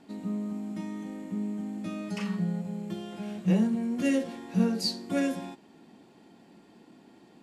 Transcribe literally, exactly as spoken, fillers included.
and it hurts with